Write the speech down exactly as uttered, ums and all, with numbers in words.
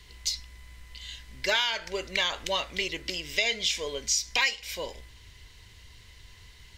God would not want me to be vengeful and spiteful.